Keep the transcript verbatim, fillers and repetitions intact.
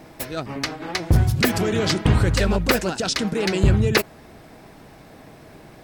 Бритва режет ухо, тема бэтла тяжким бременем не лежит.